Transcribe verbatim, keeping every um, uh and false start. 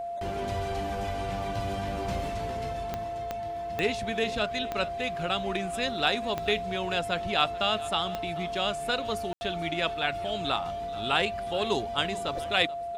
देश विदेशातील प्रत्येक घडामोडींचे लाईव्ह अपडेट मिळवण्यासाठी आता साम टीव्हीच्या सर्व सोशल मीडिया प्लॅटफॉर्मला लाईक, फॉलो आणि सबस्क्राईब